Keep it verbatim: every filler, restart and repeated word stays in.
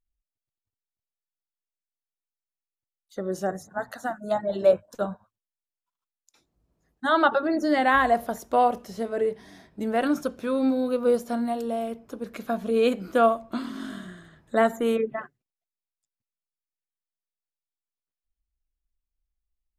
Cioè, puoi stare solo a casa mia nel letto. No, ma proprio in generale a fa sport, cioè vorrei... d'inverno sto più mu che voglio stare nel letto perché fa freddo la sera.